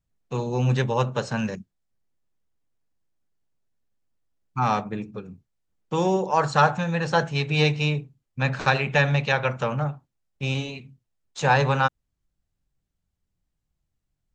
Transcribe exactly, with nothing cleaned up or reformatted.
तो वो मुझे बहुत पसंद है। हाँ बिल्कुल। तो और साथ में मेरे साथ ये भी है कि मैं खाली टाइम में क्या करता हूँ ना, कि चाय बना।